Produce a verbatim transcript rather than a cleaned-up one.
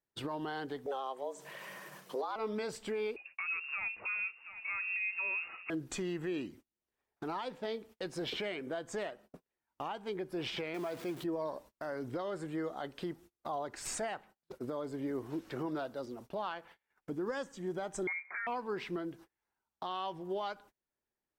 romantic novels, a lot of mystery and T V. And I think it's a shame. That's it. I think it's a shame. I think you all, uh, those of you, I keep, I'll accept those of you who, to whom that doesn't apply. But the rest of you, that's an impoverishment of what